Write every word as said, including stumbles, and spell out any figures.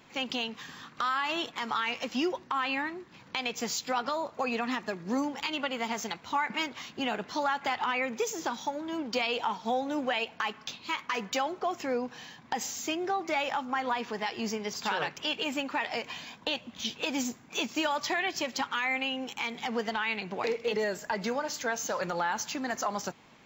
thinking, I am I if you iron and it's a struggle, or you don't have the room, anybody that has an apartment, you know, to pull out that iron, this is a whole new day, a whole new way. I can't, I don't go through a single day of my life without using this product. True. It is incredible. It, it, it is, it's the alternative to ironing and, and with an ironing board. It, it is. I do want to stress, though, in the last two minutes, almost a